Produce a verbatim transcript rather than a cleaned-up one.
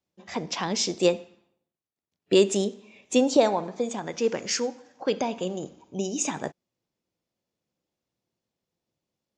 很长时间。别急，今天我们分享的这本书会带给你理想的